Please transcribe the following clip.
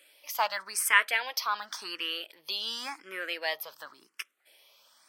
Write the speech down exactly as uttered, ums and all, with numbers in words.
Excited, we sat down with Tom and Katie, the newlyweds of the week.